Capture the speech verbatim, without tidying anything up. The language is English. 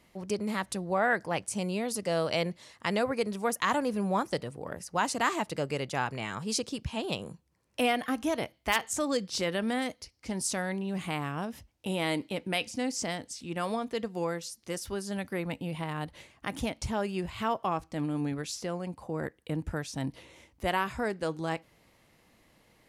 didn't have to work like ten years ago. And I know we're getting divorced. I don't even want the divorce. Why should I have to go get a job now? He should keep paying. And I get it. That's a legitimate concern you have. And it makes no sense. You don't want the divorce. This was an agreement you had. I can't tell you how often when we were still in court in person that I heard the le-